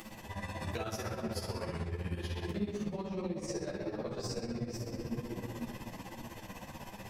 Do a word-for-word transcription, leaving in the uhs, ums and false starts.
Gaziantep Spor'a gönderildi. Bir futbolcu olmak isteder, hocasının birisi.